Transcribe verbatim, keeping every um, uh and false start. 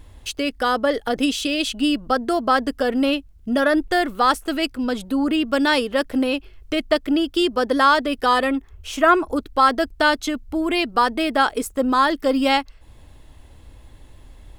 ते काबल अधिशेश गी बद्धोबद्ध करने, नरंतर वास्तविक मजदूरी बनाई रक्खने ते तकनीकी बदलाऽ दे कारण श्रम उत्पादकता च पूरे बाद्धे दा इस्तेमाल करियै